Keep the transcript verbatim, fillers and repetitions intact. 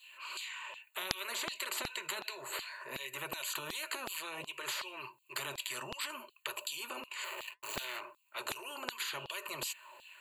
В начале тридцатых годов девятнадцатого века в небольшом городке Ружин под Киевом за огромным шаббатным